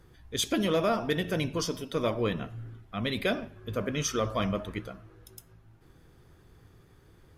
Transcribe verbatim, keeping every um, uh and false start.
Espainola da benetan inposatuta dagoena, Amerikan eta penintsulako hainbat tokitan.